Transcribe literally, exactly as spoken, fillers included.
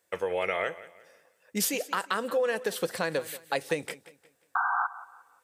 Number one are? You see, I, I'm going at this with kind of, I think,